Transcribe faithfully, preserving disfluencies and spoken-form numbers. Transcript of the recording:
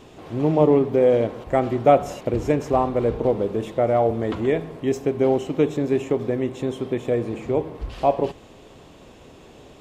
Numărul de candidați prezenți la ambele probe, deci care au medie, este de o sută cincizeci și opt de mii cinci sute șaizeci și opt, aproximativ